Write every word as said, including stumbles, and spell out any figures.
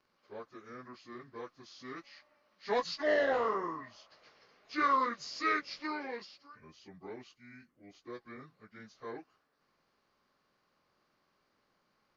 Talk to Anderson, back to Sitch. Shot scores! Jared Sitch through a streak. As Sombrowski will step in against Houck.